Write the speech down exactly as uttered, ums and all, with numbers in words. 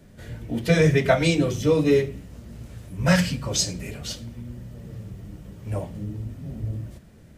Ustedes de caminos, yo de mágicos senderos. No.